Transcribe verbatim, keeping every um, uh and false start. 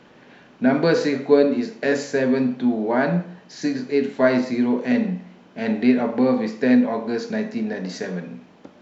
Number sequence is S seven two one six eight five Zero N and Date of birth is ten August nineteen ninety seven.